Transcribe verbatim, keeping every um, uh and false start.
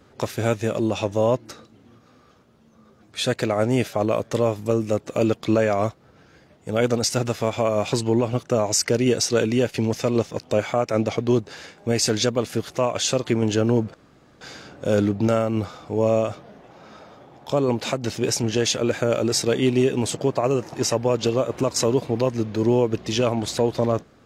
في هذه اللحظات بشكل عنيف على أطراف بلدة القليعة. يعني أيضا استهدف حزب الله نقطة عسكرية إسرائيلية في مثلث الطيحات عند حدود ميس الجبل في القطاع الشرقي من جنوب لبنان. وقال المتحدث باسم الجيش الإسرائيلي أن سقوط عدد إصابات جراء إطلاق صاروخ مضاد للدروع باتجاه مستوطنة